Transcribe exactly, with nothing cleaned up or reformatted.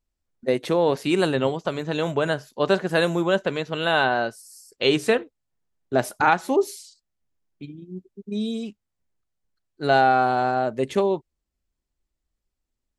De hecho, sí, las Lenovo también salieron buenas. Otras que salen muy buenas también son las Acer, las Asus y, y la, de hecho,